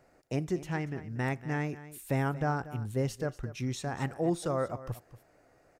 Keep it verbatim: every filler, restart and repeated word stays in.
entertainment magnate, founder, investor, producer, and also a prof-